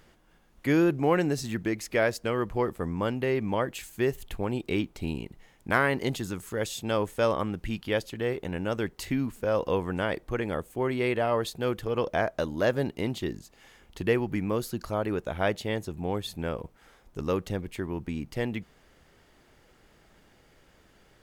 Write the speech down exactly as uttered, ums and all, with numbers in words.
Good morning, this is your Big Sky Snow Report for Monday, March fifth, twenty eighteen. Nine inches of fresh snow fell on the peak yesterday, and another two fell overnight, putting our forty-eight hour snow total at eleven inches. Today will be mostly cloudy with a high chance of more snow. The low temperature will be ten degrees.